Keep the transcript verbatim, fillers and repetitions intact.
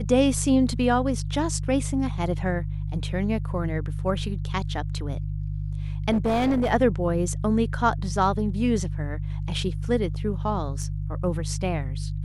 The day seemed to be always just racing ahead of her and turning a corner before she could catch up to it. And Ben and the other boys only caught dissolving views of her as she flitted through halls or over stairs.